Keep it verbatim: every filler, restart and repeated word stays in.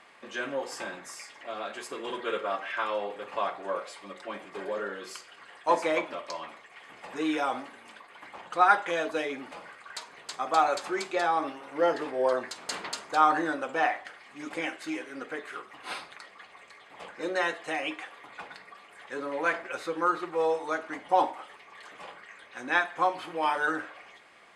In a general sense, uh, just a little bit about how the clock works from the point that the water is, is okay. pumped up on. The um, clock has a about a three gallon reservoir down here in the back. You can't see it in the picture. In that tank is an elect a submersible electric pump, and that pumps water